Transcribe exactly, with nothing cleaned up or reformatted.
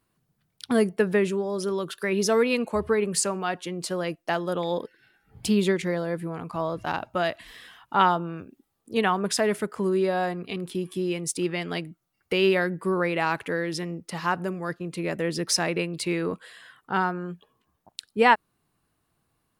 like the visuals, it looks great. He's already incorporating so much into like that little teaser trailer, if you want to call it that. But um you know, I'm excited for Kaluuya and, and Kiki and Steven. Like, they are great actors, and to have them working together is exciting too. Um yeah